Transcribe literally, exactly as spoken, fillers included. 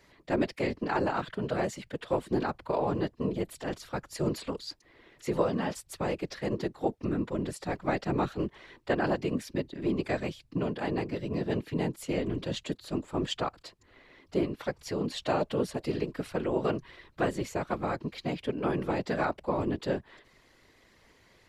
Damit gelten alle achtunddreißig betroffenen Abgeordneten jetzt als fraktionslos. Sie wollen als zwei getrennte Gruppen im Bundestag weitermachen, dann allerdings mit weniger Rechten und einer geringeren finanziellen Unterstützung vom Staat. Den Fraktionsstatus hat die Linke verloren, weil sich Sahra Wagenknecht und neun weitere Abgeordnete